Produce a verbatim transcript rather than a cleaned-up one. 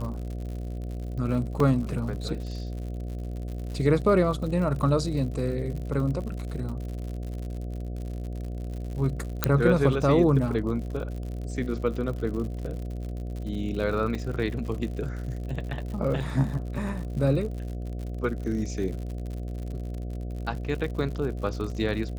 no lo encuentro. Sí. Si quieres podríamos continuar con la siguiente pregunta porque creo... Uy, creo que nos falta una. Pregunta. Sí, nos falta una pregunta. Y la verdad me hizo reír un poquito. A ver. Dale. Porque dice: ¿a qué recuento de pasos diarios